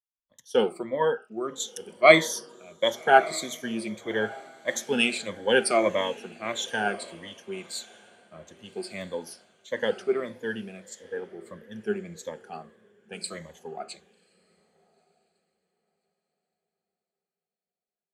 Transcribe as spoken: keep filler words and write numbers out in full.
So for more words of advice, uh, best practices for using Twitter, explanation of what it's all about, from hashtags to retweets uh, to people's handles, check out Twitter in thirty minutes, available from in thirty minutes dot com. Thanks very much for watching.